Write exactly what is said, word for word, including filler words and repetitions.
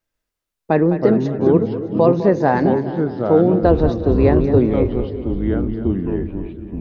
Per un temps curt, Paul Cézanne fou un dels estudiants d'Oller.